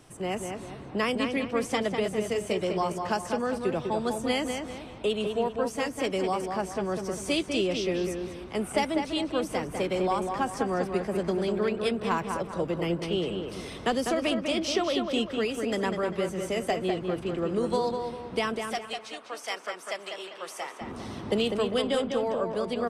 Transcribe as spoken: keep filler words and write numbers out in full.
ninety-three percent of businesses say they lost customers due to homelessness, eighty-four percent say they lost customers to safety issues, and seventeen percent say they lost customers because of the lingering impacts of COVID nineteen. Now, the survey did show a decrease in the number of businesses that needed graffiti removal, down to seventy-two percent from seventy-eight percent. The need for window, door, or building